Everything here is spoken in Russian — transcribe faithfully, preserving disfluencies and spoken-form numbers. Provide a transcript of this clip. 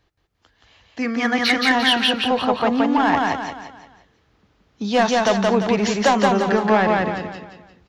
Ты меня начинаешь уже плохо понимать. Я с тобой перестану разговаривать.